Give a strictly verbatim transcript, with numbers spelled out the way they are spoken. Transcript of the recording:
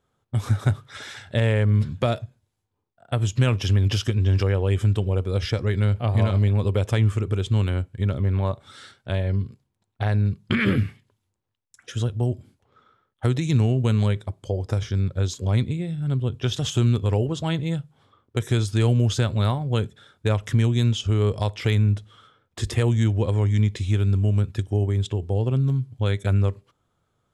um, but I was more just mean just getting to enjoy your life and don't worry about this shit right now. Uh-huh. You know what I mean? Like, there'll be a time for it, but it's no now. You know what I mean? Like, um, and she was like, well, how do you know when like a politician is lying to you? And I'm like, just assume that they're always lying to you, because they almost certainly are. Like, they are chameleons who are trained to tell you whatever you need to hear in the moment to go away and stop bothering them. Like, and they're